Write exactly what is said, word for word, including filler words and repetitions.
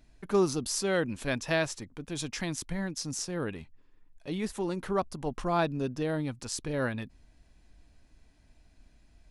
The article is absurd and fantastic, but there's a transparent sincerity, a youthful, incorruptible pride and the daring of despair in it.